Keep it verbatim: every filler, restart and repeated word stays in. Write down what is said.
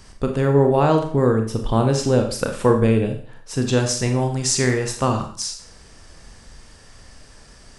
But there were wild words upon his lips that forbade it, suggesting only serious thoughts.